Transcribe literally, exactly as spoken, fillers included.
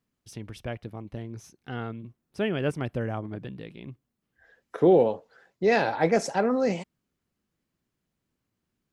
same perspective on things. Um, so anyway, that's my third album I've been digging. Cool. Yeah, I guess I don't really